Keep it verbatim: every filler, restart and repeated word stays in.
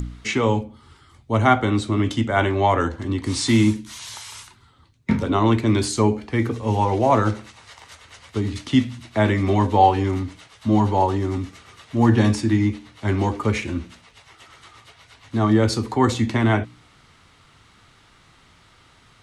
show what happens when we keep adding water. And you can see that not only can this soap take a lot of water, but you keep adding more volume, more volume, more density, and more cushion. Now, yes, of course you can add